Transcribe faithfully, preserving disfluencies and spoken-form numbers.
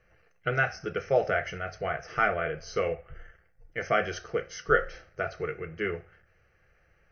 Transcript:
And that's the default action. That's why it's highlighted. So if I just click script, that's what it would do.